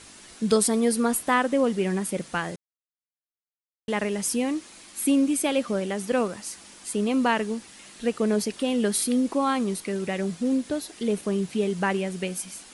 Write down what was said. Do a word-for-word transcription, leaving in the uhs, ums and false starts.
Dos años más tarde volvieron a ser padres. En la relación, Cindy se alejó de las drogas. Sin embargo, reconoce que en los cinco años que duraron juntos le fue infiel varias veces.